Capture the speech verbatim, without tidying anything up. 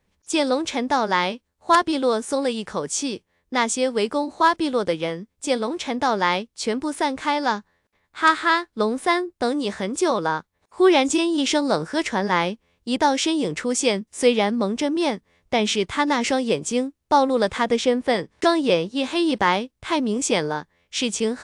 见龙晨到来，花碧落松了一口气。那些围攻花碧落的人见龙晨到来，全部散开了。哈哈，龙三，等你很久了。忽然间一声冷喝传来，一道身影出现，虽然蒙着面，但是他那双眼睛暴露了他的身份，双眼一黑一白，太明显了。事情